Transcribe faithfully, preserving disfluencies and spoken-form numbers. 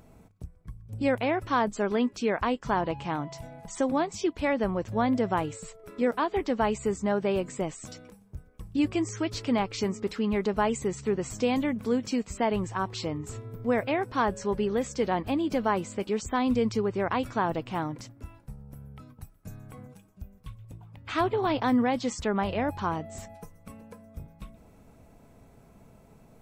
Your AirPods are linked to your iCloud account, so once you pair them with one device, your other devices know they exist. You can switch connections between your devices through the standard Bluetooth settings options, where AirPods will be listed on any device that you're signed into with your iCloud account. How do I unregister my AirPods?